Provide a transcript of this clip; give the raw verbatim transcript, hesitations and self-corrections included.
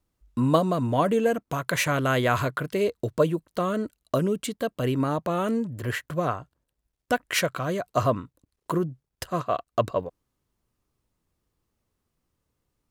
मम माड्युलर्पाकशालायाः कृते उपयुक्तान् अनुचितपरिमापान् दृष्ट्वा तक्षकाय अहं क्रुद्धः अभवम्।